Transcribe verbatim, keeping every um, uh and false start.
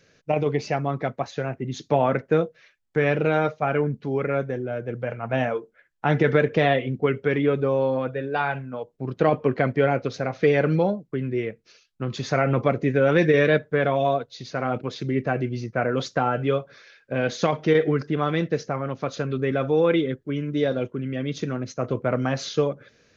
dato che siamo anche appassionati di sport, per fare un tour del, del Bernabéu. Anche perché in quel periodo dell'anno purtroppo il campionato sarà fermo, quindi non ci saranno partite da vedere, però ci sarà la possibilità di visitare lo stadio. Eh, so che ultimamente stavano facendo dei lavori e quindi ad alcuni miei amici non è stato permesso